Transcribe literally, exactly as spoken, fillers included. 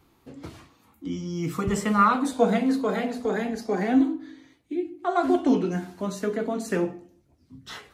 E foi descendo a água, escorrendo, escorrendo, escorrendo, escorrendo. E alagou tudo, né? Aconteceu o que aconteceu.